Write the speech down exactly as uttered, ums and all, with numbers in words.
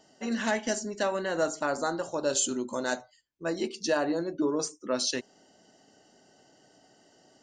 این هر کس می‌تواند از فرزند خودش شروع کند و یک جریان درست را شکل